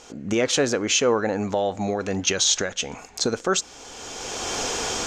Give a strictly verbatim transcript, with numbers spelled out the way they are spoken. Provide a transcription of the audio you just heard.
The exercises that we show are going to involve more than just stretching. So the first